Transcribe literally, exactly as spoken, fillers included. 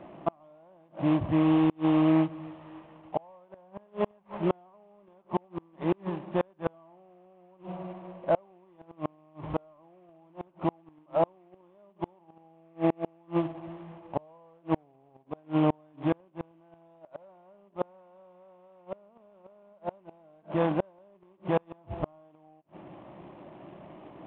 عاكفين قال هل يسمعونكم إذ تدعون أو ينفعونكم أو يضرون قالوا بل وجدنا آباءنا كذلك يفعلون